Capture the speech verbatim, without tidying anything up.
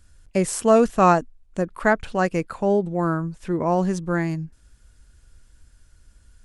a slow thought that crept like a cold worm through all his brain.